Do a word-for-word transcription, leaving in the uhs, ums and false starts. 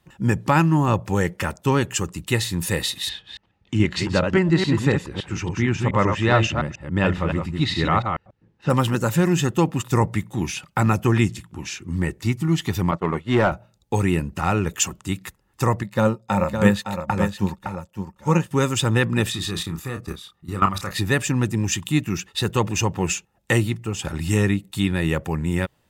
με πάνω από εκατό εξωτικές συνθέσεις. Οι εξήντα πέντε συνθέτες, τους οποίους θα παρουσιάσουμε με αλφαβητική σειρά, θα μας μεταφέρουν σε τόπους τροπικούς, ανατολίτικους, με τίτλους και θεματολογία Oriental, Exotic, Tropical, Arabesque, Αλατούρκα. Χώρες που έδωσαν έμπνευση σε συνθέτες για να μας ταξιδέψουν με τη μουσική τους σε τόπους όπως Αίγυπτος, Αλγέρι, Κίνα, Ιαπωνία,